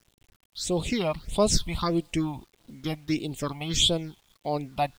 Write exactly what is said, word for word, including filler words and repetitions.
So here first we have to get the information on that